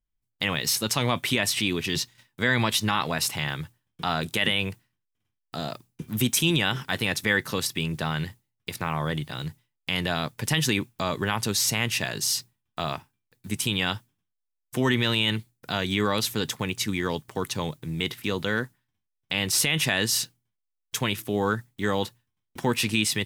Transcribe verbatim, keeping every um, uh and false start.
anyways, let's talk about P S G, which is very much not West Ham. Uh, getting uh, Vitinha, I think that's very close to being done, if not already done. And uh, potentially uh, Renato Sanchez. Uh, Vitinha, forty million uh, euros for the twenty-two-year-old Porto midfielder. And Sanchez, twenty-four-year-old Portuguese midfielder.